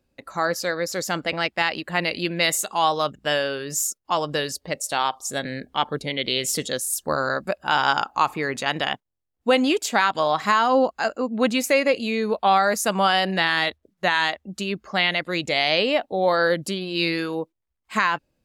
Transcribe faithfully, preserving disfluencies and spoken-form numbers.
a car service or something like that, you kind of you miss all of those all of those pit stops and opportunities to just swerve uh, off your agenda. When you travel, how uh, would you say that you are someone that that do you plan every day, or do you have